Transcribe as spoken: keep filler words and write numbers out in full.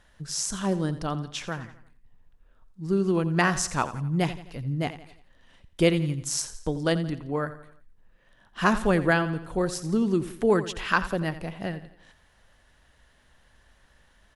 silent on the track. Lulu and Mascot were neck and neck, getting in splendid work. Halfway round the course, Lulu forged half a neck ahead.